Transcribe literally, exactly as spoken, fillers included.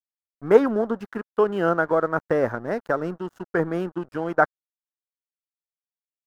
meio mundo de kryptoniano agora na Terra, né? Que além do Superman, do John e da